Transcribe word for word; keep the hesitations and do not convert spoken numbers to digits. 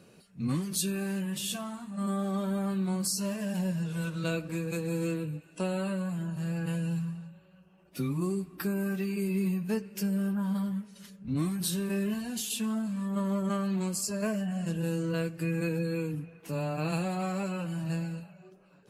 मुझे शाम से लगता है तू करीब इतना, मुझे शाम से लगता है